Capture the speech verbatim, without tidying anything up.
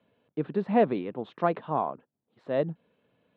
"If it is heavy, it will strike hard," he said.